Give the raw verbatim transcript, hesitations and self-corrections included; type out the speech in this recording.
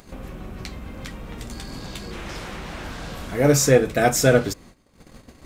I gotta say that that setup is